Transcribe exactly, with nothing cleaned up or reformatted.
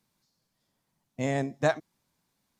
And that